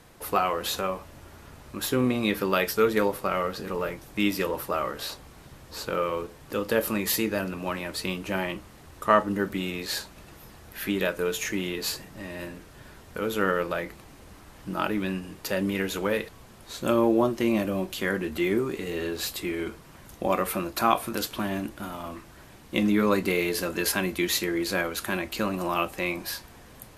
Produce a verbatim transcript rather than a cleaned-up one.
flowers. So I'm assuming if it likes those yellow flowers, it'll like these yellow flowers. So they'll definitely see that in the morning. I'm seeing giant carpenter bees feed at those trees, and those are like not even ten meters away. So one thing I don't care to do is to water from the top for this plant. Um, in the early days of this honeydew series, I was kind of killing a lot of things